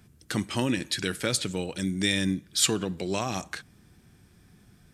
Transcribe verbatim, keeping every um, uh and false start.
component to their festival and then sort of block